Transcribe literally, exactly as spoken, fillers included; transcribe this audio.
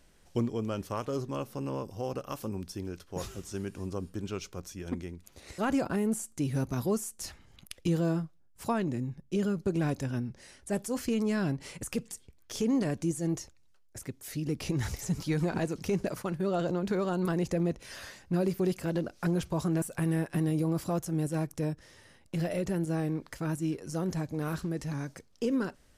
Und, und mein Vater ist mal von einer Horde Affen umzingelt worden, als sie mit unserem Pinscher spazieren ging. Radio eins, die Hörbar Rust, ihre Freundin, ihre Begleiterin, seit so vielen Jahren. Es gibt Kinder, die sind, es gibt viele Kinder, die sind jünger, also Kinder von Hörerinnen und Hörern, meine ich damit. Neulich wurde ich gerade angesprochen, dass eine, eine junge Frau zu mir sagte, ihre Eltern seien quasi Sonntagnachmittag immer